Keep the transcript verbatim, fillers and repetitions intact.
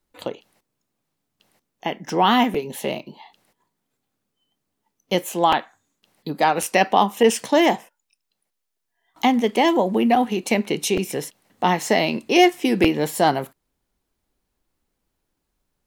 at driving thing. It's like, you got to step off this cliff. And the devil, we know he tempted Jesus by saying, if you be the Son of God,